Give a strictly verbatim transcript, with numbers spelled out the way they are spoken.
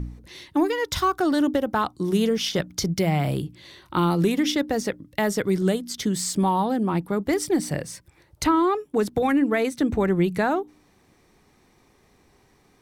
And we're going to talk a little bit about leadership today, uh, leadership as it, as it relates to small and micro businesses. Tom was born and raised in Puerto Rico.